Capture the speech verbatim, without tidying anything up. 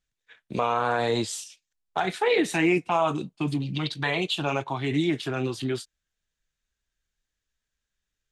Mas aí foi isso. Aí tá tudo muito bem, tirando a correria, tirando os meus